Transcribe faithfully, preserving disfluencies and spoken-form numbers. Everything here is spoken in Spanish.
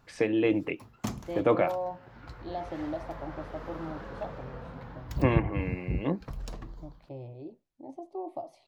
Excelente. De Te toca. Hecho, la célula está compuesta por muchos átomos. Uh-huh. Ok, eso estuvo fácil.